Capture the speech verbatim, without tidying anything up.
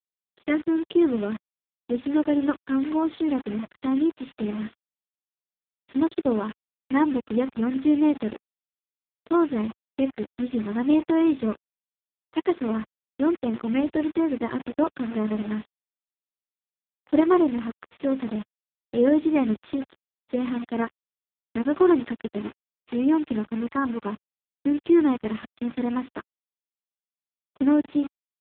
北村キューブは別の狩りの環合集落の北に位置しています。その規模は南北約よんじゅうメートル、東西約にじゅうななメートル以上、高さは よんてんごメートル程度であったと考えられます。これまでの発掘調査で、弥生時代の中期前半から中頃にかけてのじゅうよんきの紙かんぼが墳丘内から発見されました。このうち